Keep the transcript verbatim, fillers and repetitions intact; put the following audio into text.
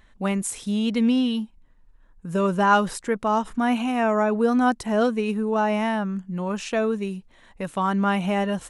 whence heed me. Though thou strip off my hair, I will not tell thee who I am, nor show thee, if on my head a